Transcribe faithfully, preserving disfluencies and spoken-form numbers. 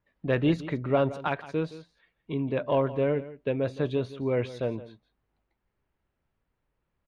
The disk grants access in the order the messages were sent.